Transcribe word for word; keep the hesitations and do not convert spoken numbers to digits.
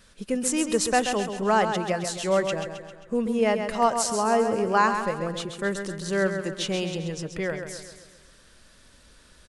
He conceived a special grudge against Georgia, whom he had caught slyly laughing when she first observed the change in his appearance.